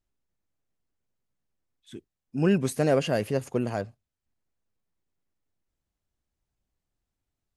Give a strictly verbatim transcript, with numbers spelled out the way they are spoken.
س- مول البستان يا باشا هيفيدك في كل حاجه.